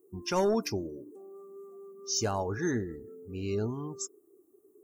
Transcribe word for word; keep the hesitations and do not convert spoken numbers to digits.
周主，晓日明